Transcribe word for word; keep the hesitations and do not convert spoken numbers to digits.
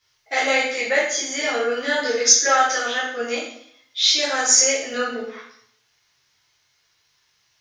Elle a été baptisée en l'honneur de l'explorateur japonais Shirase Nobu.